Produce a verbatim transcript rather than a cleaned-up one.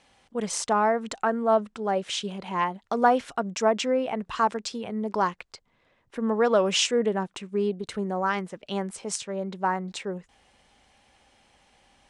What a starved, unloved life she had had, a life of drudgery and poverty and neglect, for Marilla was shrewd enough to read between the lines of Anne's history and divine truth.